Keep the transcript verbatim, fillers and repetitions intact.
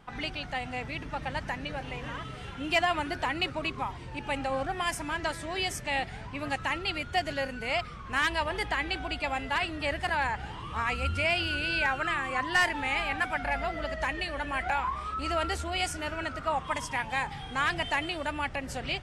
பப்ளிக்கில் எங்கள் வீட்டு பக்கம்லாம் தண்ணி வரலைன்னா இங்கே தான் வந்து தண்ணி பிடிப்போம். இப்போ இந்த ஒரு மாதமாக இந்த சூயஸ்க்கு இவங்க தண்ணி விற்றதுலேருந்து நாங்கள் வந்து தண்ணி பிடிக்க வந்தால் இங்கே இருக்கிற ஜேஇ அவனை எல்லாருமே என்ன பண்ணுறாங்க, உங்களுக்கு தண்ணி விட மாட்டோம், இது வந்து சூயஸ் நிறுவனத்துக்கு ஒப்படைச்சிட்டாங்க, நாங்கள் தண்ணி விட மாட்டோன்னு சொல்லி